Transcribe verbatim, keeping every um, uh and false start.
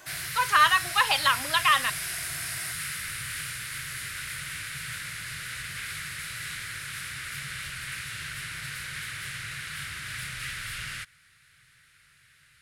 ก็ช้านะกูก็เห็นหลังมึงละกันอ่ะ